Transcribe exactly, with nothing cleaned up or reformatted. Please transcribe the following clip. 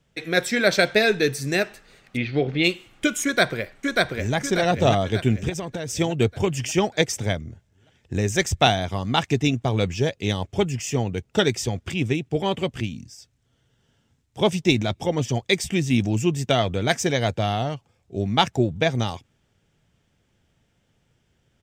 Avec Mathieu Lachapelle de Dinette et je vous reviens tout de suite après. Tout après. L'accélérateur est une présentation de Production Extrême. Les experts en marketing par l'objet et en production de collections privées pour entreprises. Profitez de la promotion exclusive aux auditeurs de l'accélérateur au Marco Bernard.